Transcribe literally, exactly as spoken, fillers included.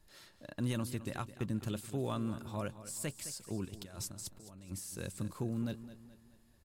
En genomsnittlig app i din telefon har sex olika spårningsfunktioner.